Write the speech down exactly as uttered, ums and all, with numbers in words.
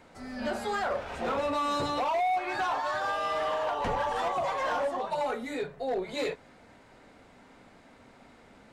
이거 쏘やろ。どうもー。おー、入れた。おー、いえ、おー、いえ。